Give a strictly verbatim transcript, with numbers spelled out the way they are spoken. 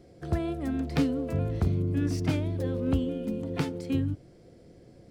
clinging to instead of me to